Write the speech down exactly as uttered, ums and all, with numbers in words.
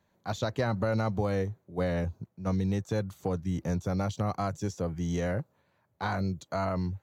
Ashake and Burna Boy were nominated for the International Artist of the Year. And um,